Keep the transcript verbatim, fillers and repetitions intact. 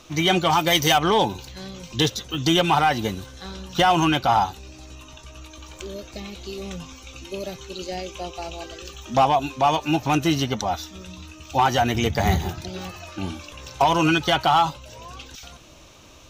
DM के वहाँ गए थे आप लोग, डीएम महाराजगंज, क्या उन्होंने कहा? वो कहे कि गोरखपुर जाए बाबा बाबा बाबा मुख्यमंत्री जी के पास वहाँ जाने के लिए कहे हैं। और उन्होंने क्या कहा?